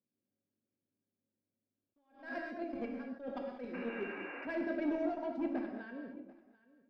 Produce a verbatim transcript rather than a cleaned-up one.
หน้านี้ก็เห็นทำตัวปกติใครจะไปรู้แล้วเขาคิดแบบนั้น